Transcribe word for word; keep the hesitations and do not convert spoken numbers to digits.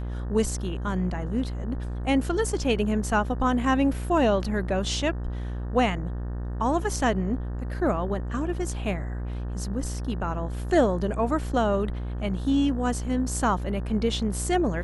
whiskey undiluted, and felicitating himself upon having foiled her ghost ship, when, all of a sudden, the curl went out of his hair, his whiskey bottle filled and overflowed, and he was himself in a condition similar